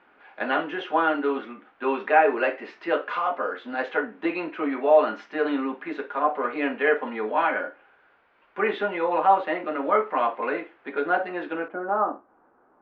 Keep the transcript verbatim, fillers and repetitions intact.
And I'm just one of those those guys who like to steal coppers, and I start digging through your wall and stealing a little piece of copper here and there from your wire. Pretty soon your whole house ain't going to work properly because nothing is going to turn on.